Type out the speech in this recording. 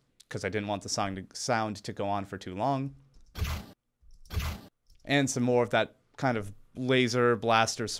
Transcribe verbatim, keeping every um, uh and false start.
because I didn't want the song to sound to go on for too long. And some more of that kind of laser blaster